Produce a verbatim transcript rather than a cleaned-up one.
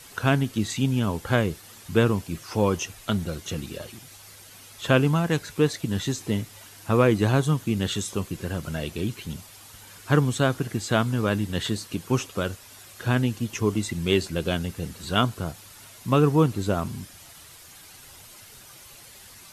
کھانے کی سینیاں اٹھائے بیروں کی فوج اندر چلی آئی۔ شالیمار ایکسپریس کی نشستیں ہوائی جہازوں کی نشستوں کی طرح بنائی گئی تھیں۔ ہر مسافر کے سامنے والی نشست کی پشت پر کھانے کی چھوٹی سی میز لگانے کا انتظام تھا، مگر وہ انتظام